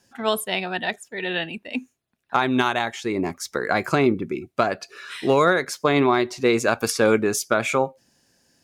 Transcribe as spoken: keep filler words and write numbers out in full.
comfortable saying I'm an expert at anything. I'm not actually an expert. I claim to be. But Laura, explain why today's episode is special.